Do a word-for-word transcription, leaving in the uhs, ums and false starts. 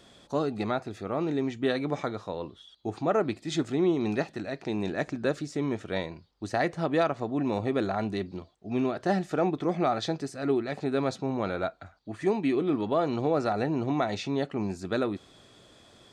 قائد جماعة الفيران اللي مش بيعجبه حاجة خالص. وفي مرة بيكتشف ريمي من ريحة الأكل إن الأكل ده فيه سم فران، وساعتها بيعرف أبوه الموهبة اللي عند ابنه، ومن وقتها الفيران بتروح له علشان تسأله الأكل ده مسموم ولا لأ. وفي يوم بيقول للبابا إن هو زعلان إن هم عايشين ياكلوا من الزبالة